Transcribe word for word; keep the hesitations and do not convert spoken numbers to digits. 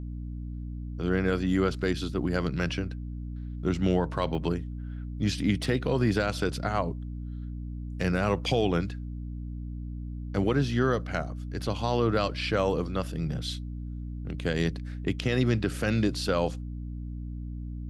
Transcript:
Are there any other U S bases that we haven't mentioned? There's more, probably. You, you take all these assets out and out of Poland, and what does Europe have? It's a hollowed out shell of nothingness. Okay, it, it can't even defend itself